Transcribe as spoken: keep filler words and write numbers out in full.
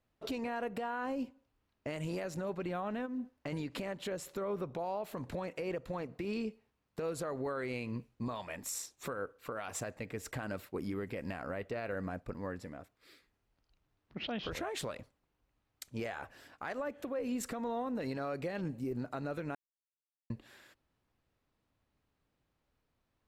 looking at a guy and he has nobody on him and you can't just throw the ball from point A to point B, those are worrying moments for, for us. I think it's kind of what you were getting at, right, Dad? Or am I putting words in your mouth? Precisely. Precisely. Yeah. I like the way he's come along, though. You know, again, another night.